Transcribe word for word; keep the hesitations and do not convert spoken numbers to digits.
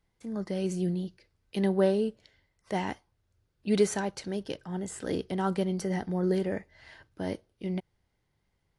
single day is unique in a way that you decide to make it, honestly. And I'll get into that more later. But you're